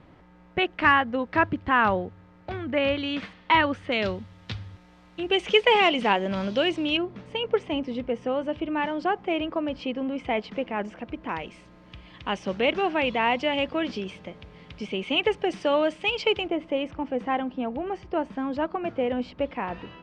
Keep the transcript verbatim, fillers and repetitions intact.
Pecado capital. Um deles é o seu. Em pesquisa realizada no ano dois mil, cem por cento de pessoas afirmaram já terem cometido um dos sete pecados capitais. A soberba ou vaidade é a recordista. De seiscentas pessoas, cento e oitenta e seis confessaram que em alguma situação já cometeram este pecado.